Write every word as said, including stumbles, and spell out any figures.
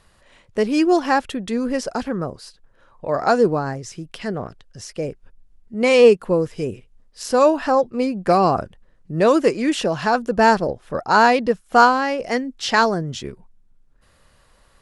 that he will have to do his uttermost, or otherwise he cannot escape. Nay, quoth he, so help me God, know that you shall have the battle, for I defy and challenge you.